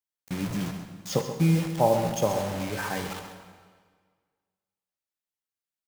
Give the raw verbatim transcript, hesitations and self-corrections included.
語言屬於漢藏語系